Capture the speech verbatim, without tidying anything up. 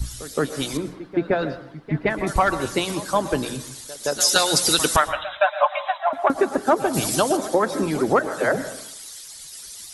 or teams, because you can't be part of the same company that sells to the Department of Defense. Okay, just don't work at the company. No one's forcing you to work there.